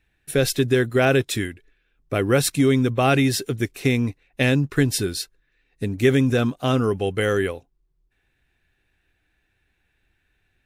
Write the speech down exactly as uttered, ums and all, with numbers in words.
manifested their gratitude by rescuing the bodies of the king and princes and giving them honorable burial.